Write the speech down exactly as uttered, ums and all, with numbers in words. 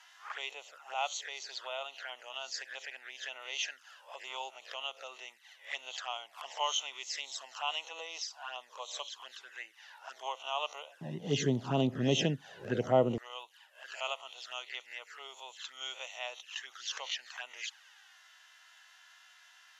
creative lab space as well in Carndonagh, and significant regeneration of the old McDonagh building in the town. Unfortunately, we'd seen some planning delays, um, but subsequent to the Bord Pleanála issuing planning permission, the Department of Rural Development has now given the approval to move ahead to construction tenders.